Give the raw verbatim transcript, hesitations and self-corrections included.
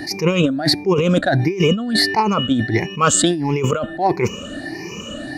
estranha, mas polêmica dele não está na Bíblia, mas sim em um livro apócrifo.